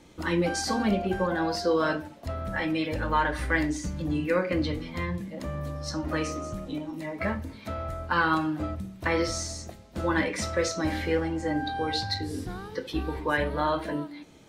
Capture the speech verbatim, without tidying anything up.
I met so many people, and also uh, I made a lot of friends in New York and Japan, and some places, you know, America. Um, I just want to express my feelings and towards to the people who I love, and